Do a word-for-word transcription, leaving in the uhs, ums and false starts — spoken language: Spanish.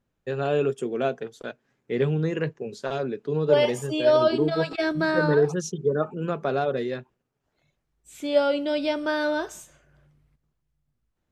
es nada de los chocolates, o sea, eres una irresponsable, tú no te pues mereces si estar en el hoy no grupo, no te llamabas, mereces siquiera una palabra ya. si hoy no llamabas,